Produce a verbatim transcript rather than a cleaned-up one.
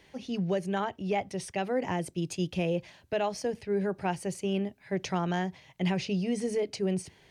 He was not yet discovered as B T K, but also through her processing her trauma and how she uses it to inspire